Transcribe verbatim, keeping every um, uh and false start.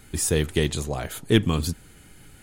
saved Gage's life. It most